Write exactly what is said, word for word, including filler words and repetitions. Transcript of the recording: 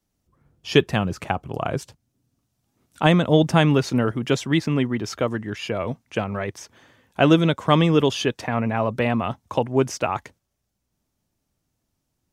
Shittown is capitalized. I am an old-time listener who just recently rediscovered your show, John writes. I live in a crummy little shit town in Alabama called Woodstock.